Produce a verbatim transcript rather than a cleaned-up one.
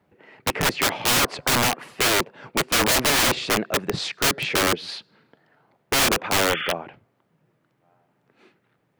because your hearts are not filled with the revelation of the Scriptures or the power of God.